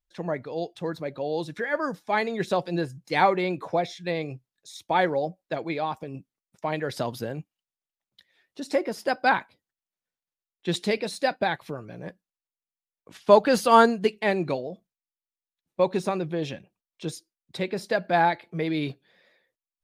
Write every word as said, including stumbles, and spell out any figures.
toward my goal, towards my goals. If you're ever finding yourself in this doubting, questioning spiral that we often find ourselves in, just take a step back. Just take a step back for a minute. Focus on the end goal. Focus on the vision. Just take a step back, maybe